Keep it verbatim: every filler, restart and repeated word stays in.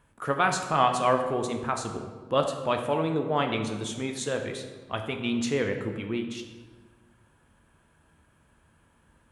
Crevassed parts are of course impassable, but by following the windings of the smooth surface, I think the interior could be reached.